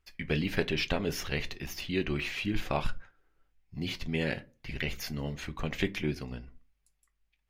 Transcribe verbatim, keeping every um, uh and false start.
Das überlieferte Stammesrecht ist hierdurch vielfach nicht mehr die Rechtsnorm für Konfliktlösungen.